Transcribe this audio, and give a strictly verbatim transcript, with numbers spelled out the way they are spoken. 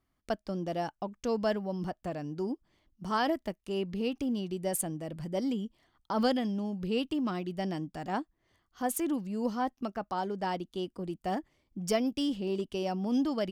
ಇಪ್ಪತ್ತೊಂದರ ಅಕ್ಟೋಬರ್ ಒಂಬತ್ತರಂದು ಭಾರತಕ್ಕೆ ಭೇಟಿ ನೀಡಿದ ಸಂದರ್ಭದಲ್ಲಿ ಅವರನ್ನು ಭೇಟಿ ಮಾಡಿದ ನಂತರ, ಹಸಿರು ವ್ಯೂಹಾತ್ಮಕ ಪಾಲುದಾರಿಕೆ ಕುರಿತ ಜಂಟಿ ಹೇಳಿಕೆಯ ಮುಂದುವರಿದ